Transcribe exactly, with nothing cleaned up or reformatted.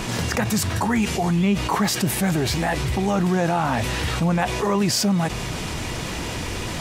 It's got this great ornate crest of feathers and that blood red eye. And when that early sunlight